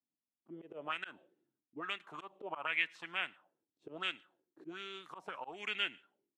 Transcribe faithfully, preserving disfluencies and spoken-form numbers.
합니다만은 물론 그것도 말하겠지만 저는 그것을 어우르는